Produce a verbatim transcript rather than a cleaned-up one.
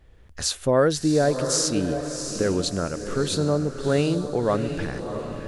As far as the eye could see, there was not a person on the plain or on the path.